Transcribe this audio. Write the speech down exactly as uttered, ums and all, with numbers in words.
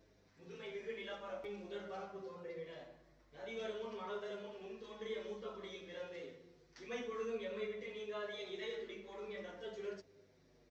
முதுமை மிகு நிலப்பரப்பின் முதல் பரப்பு தோன்றிவிட நதிவருமுன் மணல் தருமுன் முன் தோன்றிய மூத்த குடியில் பிறந்து இமை பொழுதும் எம்மை விட்டு நீங்காது என் இதய துடிப்போடும் என் ரத்த சுழற்சி